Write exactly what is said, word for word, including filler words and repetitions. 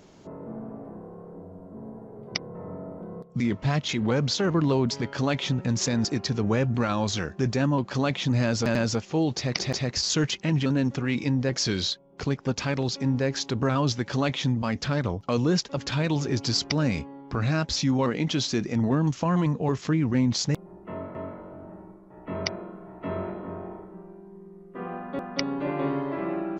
The Apache web server loads the collection and sends it to the web browser. The demo collection has a, has a full text, text search engine and three indexes. Click the titles index to browse the collection by title. A list of titles is displayed. Perhaps you are interested in worm farming or free-range snake.